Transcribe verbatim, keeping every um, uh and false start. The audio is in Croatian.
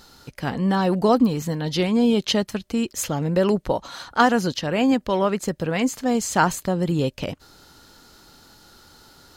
Najugodnije iznenađenje je četvrti Slaven Belupo, a razočarenje polovice prvenstva je sastav Rijeke.